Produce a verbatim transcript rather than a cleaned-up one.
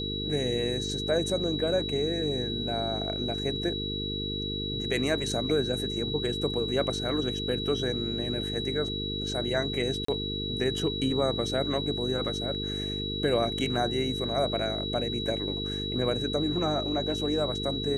eh, se está echando en cara que la, la gente venía avisando desde hace tiempo que esto podía pasar. Los expertos en energéticas sabían que esto de hecho iba a pasar, ¿no? Que podía pasar, pero aquí nadie hizo nada para, para evitarlo. Y me parece también una, una casualidad bastante